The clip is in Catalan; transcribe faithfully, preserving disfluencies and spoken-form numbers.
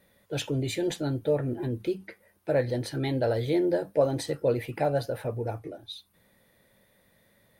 Les condicions d'entorn antic per al llançament de l'agenda poden ser qualificades de favorables.